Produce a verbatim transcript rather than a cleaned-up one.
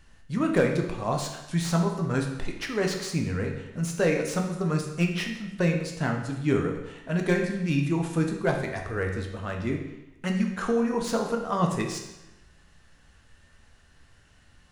You are going to pass through some of the most picturesque scenery and stay at some of the most ancient and famous towns of Europe, and are going to leave your photographic apparatus behind you, and you call yourself an artist?